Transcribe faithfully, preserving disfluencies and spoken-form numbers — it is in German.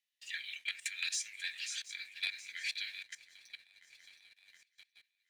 die Autobahn verlassen, wenn ich es beantragen möchte.